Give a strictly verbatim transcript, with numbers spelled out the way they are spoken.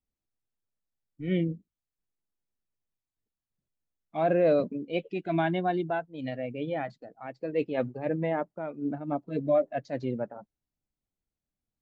हम्म। और एक की कमाने वाली बात नहीं ना रह गई है आजकल। आजकल देखिए अब घर में आपका, हम आपको एक बहुत अच्छा चीज बताते